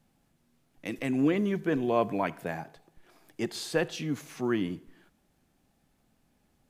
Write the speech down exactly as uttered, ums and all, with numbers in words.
And, and when you've been loved like that, it sets you free